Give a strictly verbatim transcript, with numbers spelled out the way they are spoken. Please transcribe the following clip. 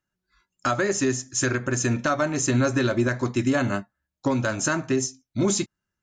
A veces se representaban escenas de la vida cotidiana, con danzantes, música